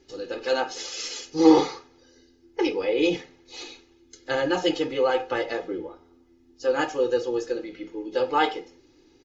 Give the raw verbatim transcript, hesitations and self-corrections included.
So they've done kind of... Anyway, uh, nothing can be liked by everyone. So naturally there's always going to be people who don't like it.